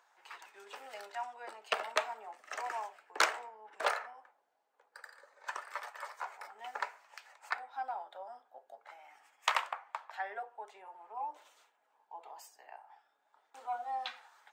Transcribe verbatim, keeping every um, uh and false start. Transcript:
계란. 요즘 냉장고에는 계란판이 없더라고요. 그래서 이거는 또 하나 얻어온 꼬꼬팬. 달력꽂이용으로 얻어왔어요. 이거는